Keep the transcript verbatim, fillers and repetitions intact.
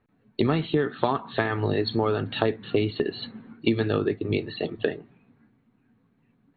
You might hear font families more than typefaces, even though they can mean the same thing.